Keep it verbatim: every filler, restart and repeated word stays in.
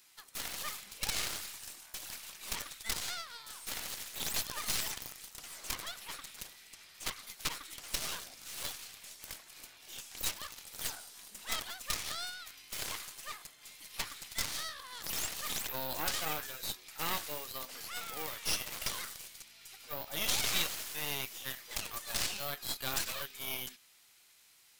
I used to be a big fan of Mortal Kombat, so I just got another game.